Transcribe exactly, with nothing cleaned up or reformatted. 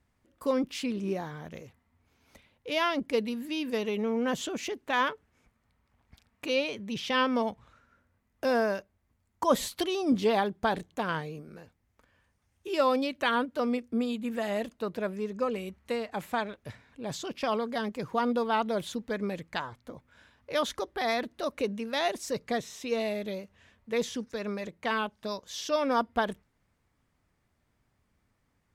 conciliare e anche di vivere in una società che, diciamo, eh, costringe al part-time. Io ogni tanto mi, mi diverto, tra virgolette, a fare la sociologa anche quando vado al supermercato e ho scoperto che diverse cassiere del supermercato sono a part-